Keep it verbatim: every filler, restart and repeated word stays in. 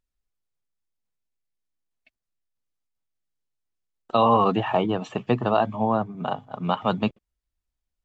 اه دي حقيقة، بس الفكرة بقى ان هو م- مع احمد مكي